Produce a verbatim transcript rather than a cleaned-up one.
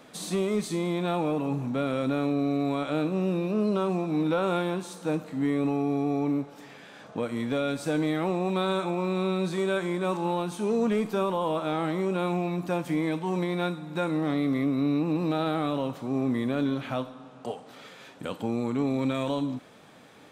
قسيسين ورهبانا وأنهم لا يستكبرون وإذا سمعوا ما أنزل إلى الرسول ترى أعينهم تفيض من الدمع مما عرفوا من الحق يقولون رب